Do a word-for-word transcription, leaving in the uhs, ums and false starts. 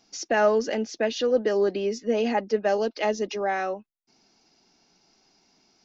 spells and special abilities they had developed as a drow.